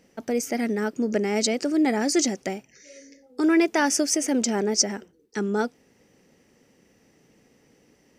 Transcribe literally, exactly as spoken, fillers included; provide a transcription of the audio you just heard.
पर इस तरह नाक मुँह बनाया जाए तो वो नाराज़ हो जाता है। उन्होंने तासुफ से समझाना चाहा, अम्मा